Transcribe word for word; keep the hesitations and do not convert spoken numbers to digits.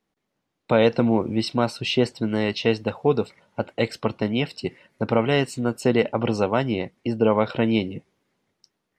Поэтому весьма существенная часть доходов от экспорта нефти направляется на цели образования и здравоохранения.